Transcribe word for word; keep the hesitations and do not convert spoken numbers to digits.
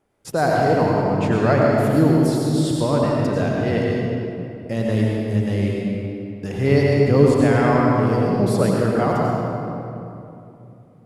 It's that hit on, but you're right. Fields spun into that hit, and they and they the hit goes down, almost like they're about to